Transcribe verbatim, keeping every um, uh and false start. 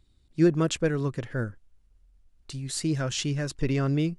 You had much better look at her. Do you see how she has pity on me?